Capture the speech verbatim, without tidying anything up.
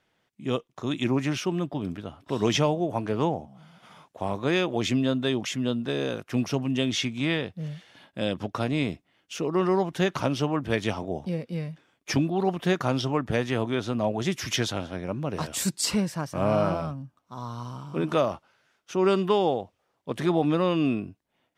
그 이루어질 수 없는 꿈입니다. 또 러시아하고 관계도 과거에 오십 년대, 육십 년대 중소분쟁 시기에 예. 에, 북한이 소련으로부터의 간섭을 배제하고 예, 예. 중국으로부터의 간섭을 배제하기 위해서 나온 것이 주체사상이란 말이에요. 아, 주체사상. 아. 아. 그러니까 소련도 어떻게 보면은